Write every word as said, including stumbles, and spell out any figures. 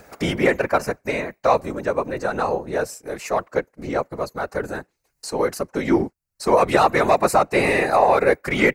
T भी enter कर सकते हैं टॉप व्यू में जब आपने जाना हो, या शॉर्टकट भी आपके पास मेथड्स हैं, so it's up to you. सो अब यहाँ पे हम वापस आते हैं और क्रिएट